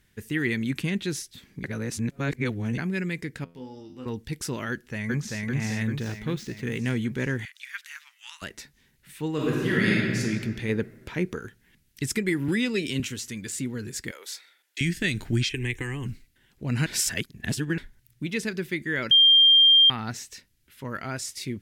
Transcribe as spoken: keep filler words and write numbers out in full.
Ethereum, you can't just get one. I'm gonna make a couple little pixel art things, things and uh, post it today. No, you better. You have to have a wallet full of Ethereum so you can pay the piper. It's gonna be really interesting to see where this goes. Do you think we should make our own? one hundred site. We just have to figure out cost for us to